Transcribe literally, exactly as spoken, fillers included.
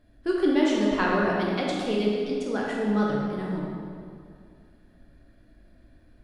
Who can measure the power of an educated, intellectual mother in a home?